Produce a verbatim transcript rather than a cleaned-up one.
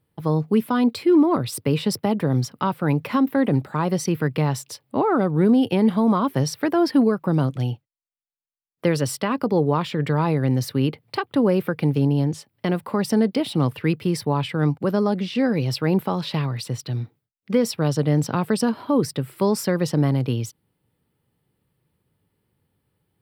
level, we find two more spacious bedrooms offering comfort and privacy for guests, or a roomy in-home office for those who work remotely. There's a stackable washer-dryer in the suite, tucked away for convenience, and of course an additional three-piece washroom with a luxurious rainfall shower system. This residence offers a host of full-service amenities,